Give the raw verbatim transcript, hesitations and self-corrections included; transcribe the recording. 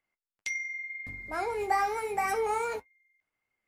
Bangun, bangun, bangun.